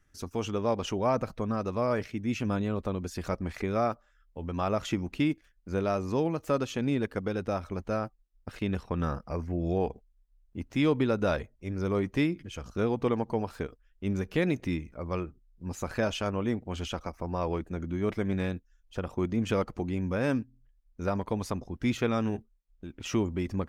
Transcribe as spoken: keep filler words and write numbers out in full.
בסופו של דבר, בשורה התחתונה, הדבר היחידי שמעניין אותנו בשיחת מחירה, או במהלך שיווקי, זה לעזור לצד השני לקבל את ההחלטה הכי נכונה, עבורו. איתי או בלעדיי. אם זה לא איתי, לשחרר אותו למקום אחר. אם זה כן איתי, אבל מסכי עשן עולים, כמו ששחף אמר, או התנגדויות למיניהן, שאנחנו יודעים שרק פוגעים בהם, זה המקום הסמכותי שלנו, שוב, בהתמק...